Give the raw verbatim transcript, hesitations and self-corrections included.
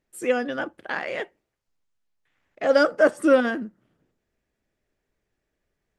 Cione na praia. Eu não tô suando.